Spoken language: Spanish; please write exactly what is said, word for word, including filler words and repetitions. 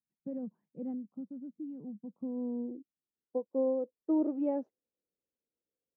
pero eran cosas así un poco poco turbias.